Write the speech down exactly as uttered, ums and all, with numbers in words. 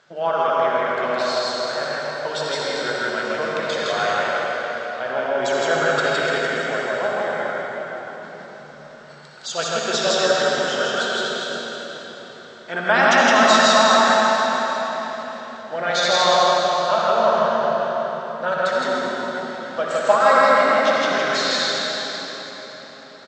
water up here because I have most days where my throat gets dry. I don't always remember to take a drink before I go up here. So I put this up here for services. And imagine my society when I saw not one, not two, but five energy drinks